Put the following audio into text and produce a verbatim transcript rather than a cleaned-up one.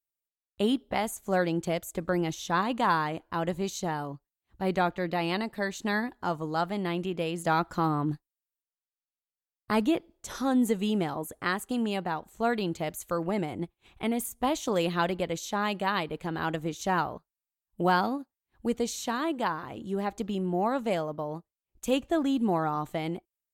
Eight Best Flirting Tips to Bring a Shy Guy Out of His Shell by Doctor Diana Kirshner of love in ninety days dot com. I get tons of emails asking me about flirting tips for women, and especially how to get a shy guy to come out of his shell. Well, with a shy guy, you have to be more available, take the lead more often,